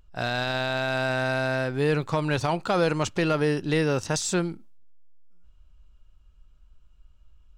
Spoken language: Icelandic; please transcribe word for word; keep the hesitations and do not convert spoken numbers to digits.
uh, Við erum komin í þangað, við erum að spila við liðið þessum